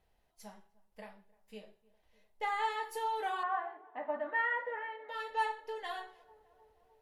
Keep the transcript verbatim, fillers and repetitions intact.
Zwei, drei, vier. That's alright. I put the matter in my bed tonight.